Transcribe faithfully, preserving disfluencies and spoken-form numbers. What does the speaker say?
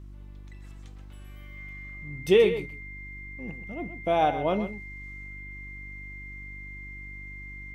Dig. Hmm, not a bad one.